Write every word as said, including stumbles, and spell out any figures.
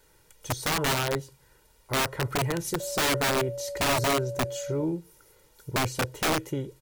To summarize, our comprehensive survey discloses the true versatility